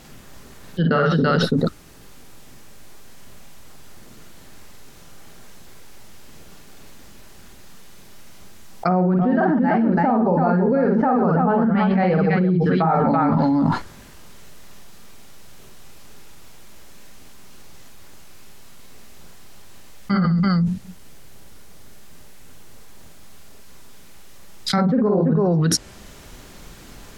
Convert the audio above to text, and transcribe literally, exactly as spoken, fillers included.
是的，是的，是的。呃，我觉得很难有效果吧。如果有效果的话，他们应该也不会一直罢工罢工了。嗯嗯。啊，这个我这个我不。